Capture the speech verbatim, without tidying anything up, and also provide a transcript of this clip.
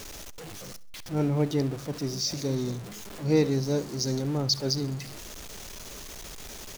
noneho genda ufate izisigaye uhereza izo nyamaswa zindi